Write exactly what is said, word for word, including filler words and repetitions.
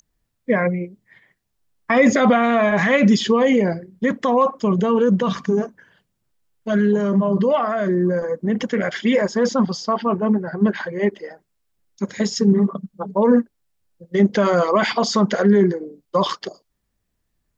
يعني عايز ابقى هادي شويه، ليه التوتر ده وليه الضغط ده؟ فالموضوع ال- ان انت تبقى فري اساسا في السفر ده من اهم الحاجات يعني. انت تحس ان انت حر، ان انت رايح اصلا تقلل الضغط،